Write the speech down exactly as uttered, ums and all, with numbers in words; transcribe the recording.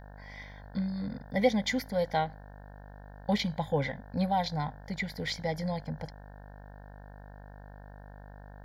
Наверное, чувство это очень похоже. Неважно, ты чувствуешь себя одиноким,